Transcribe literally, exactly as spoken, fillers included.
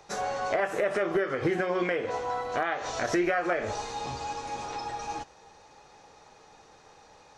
Ask S F Griffin. He's the one who made it. Alright, I'll see you guys later.